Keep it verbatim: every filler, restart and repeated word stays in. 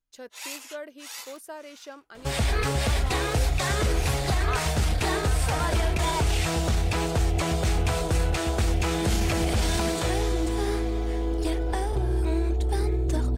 छत्तीसगड ही कोसा रेशम आनी